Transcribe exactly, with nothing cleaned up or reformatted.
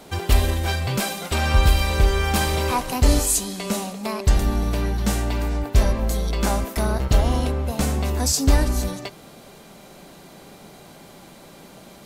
計り知れない時を超えて星の光